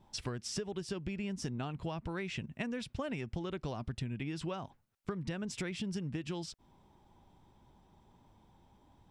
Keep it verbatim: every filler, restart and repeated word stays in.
for its civil disobedience and non-cooperation, and there's plenty of political opportunity as well, from demonstrations and vigils